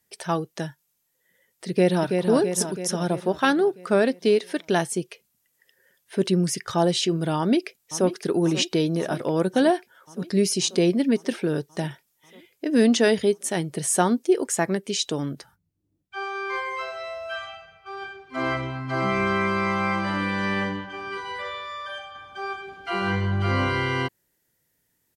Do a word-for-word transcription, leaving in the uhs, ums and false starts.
gehalten. Der Gerhard Kutz und Sarah Vochanu gehören dir für die Lesung. Für die musikalische Umrahmung sorgt der Uli Steiner an Orgeln und Lucy Steiner mit der Flöte. Ich wünsche euch jetzt eine interessante und gesegnete Stunde.